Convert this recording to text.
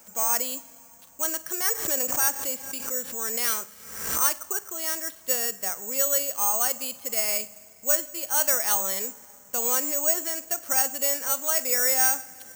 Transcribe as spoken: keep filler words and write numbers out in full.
body. When the commencement and Class Day speakers were announced, I quickly understood that really all I'd be today was the other Ellen, the one who isn't the president of Liberia